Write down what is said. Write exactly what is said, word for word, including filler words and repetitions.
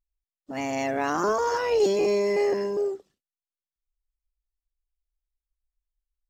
Where are you?